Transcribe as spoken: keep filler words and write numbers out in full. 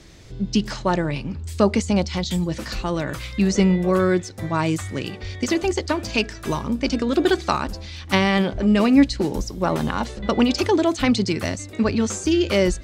Decluttering, focusing attention with color, using words wisely. These are things that don't take long. They take a little bit of thought and knowing your tools well enough. But when you take a little time to do this, what you'll see is